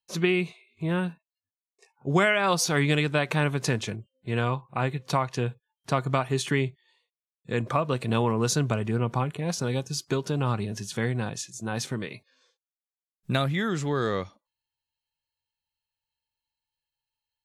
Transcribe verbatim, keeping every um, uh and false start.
to be, yeah. Where else are you going to get that kind of attention? You know, I could talk to talk about history in public and no one will listen, but I do it on a podcast and I got this built-in audience. It's very nice. It's nice for me. Now here's where uh,